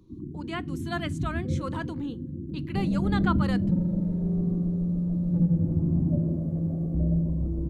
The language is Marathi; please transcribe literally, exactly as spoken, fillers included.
उद्या दुसरं रेस्टॉरंट शोधा तुम्ही. इकडे येऊ नका परत.